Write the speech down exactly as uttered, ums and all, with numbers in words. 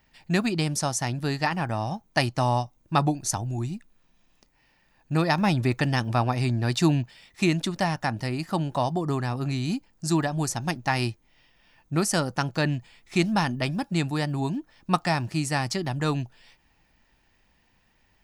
nếu bị đem so sánh với gã nào đó tay to mà bụng sáu múi. Nỗi ám ảnh về cân nặng và ngoại hình nói chung khiến chúng ta cảm thấy không có bộ đồ nào ưng ý dù đã mua sắm mạnh tay. Nỗi sợ tăng cân khiến bạn đánh mất niềm vui ăn uống, mặc cảm khi ra trước đám đông.